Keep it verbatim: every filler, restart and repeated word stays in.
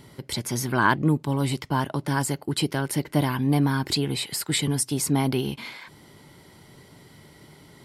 Přece zvládnu položit pár otázek učitelce, která nemá příliš zkušeností s médií.